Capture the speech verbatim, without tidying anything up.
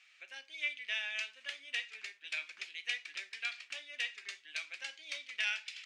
Batati